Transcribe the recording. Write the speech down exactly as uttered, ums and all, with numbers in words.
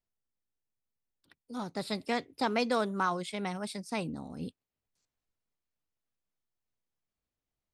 หรอแต่ฉันก็จะไม่โดนเมาใช่ไหมว่าฉันใส่น้อย